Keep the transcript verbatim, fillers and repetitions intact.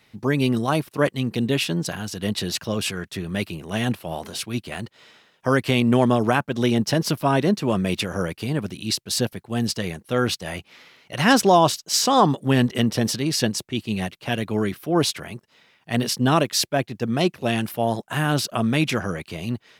bringing life-threatening conditions as it inches closer to making landfall this weekend. Hurricane Norma rapidly intensified into a major hurricane over the East Pacific Wednesday and Thursday. It has lost some wind intensity since peaking at Category four strength, and it's not expected to make landfall as a major hurricane